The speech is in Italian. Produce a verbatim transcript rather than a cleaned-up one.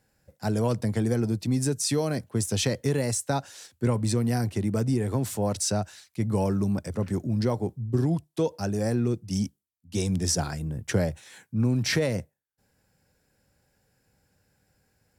alle volte anche a livello di ottimizzazione questa c'è e resta, però bisogna anche ribadire con forza che Gollum è proprio un gioco brutto a livello di game design, cioè non c'è